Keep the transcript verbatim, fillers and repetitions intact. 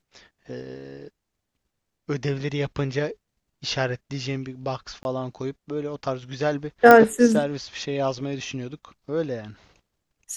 Ee, Ödevleri yapınca işaretleyeceğim bir box falan koyup böyle o tarz güzel bir Yani siz servis bir şey yazmayı düşünüyorduk. Öyle yani.